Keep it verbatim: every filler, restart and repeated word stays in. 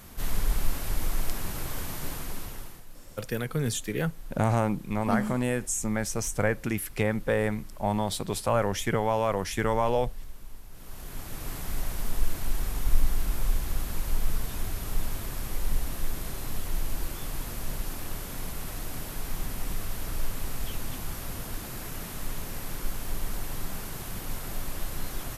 Partia nakoniec štyria? Aha, no nakoniec sme sa stretli v kempe, ono sa to stále rozširovalo a rozširovalo.